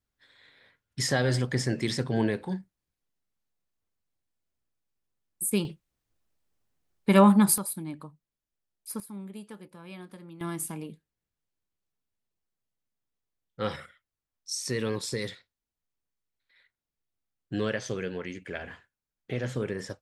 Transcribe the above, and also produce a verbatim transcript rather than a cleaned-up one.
¿Y sabes lo que es sentirse como un eco? Sí, pero vos no sos un eco, sos un grito que todavía no terminó de salir. Ah, ser o no ser. No era sobre morir, Clara. Era sobre desaparecer.